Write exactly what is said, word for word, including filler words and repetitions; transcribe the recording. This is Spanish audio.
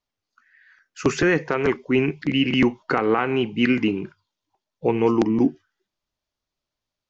Su sede está en el Queen Liliuokalani Building, Honolulu.